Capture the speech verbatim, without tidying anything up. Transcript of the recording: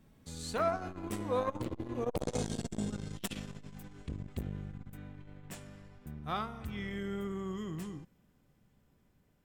so much. Are you?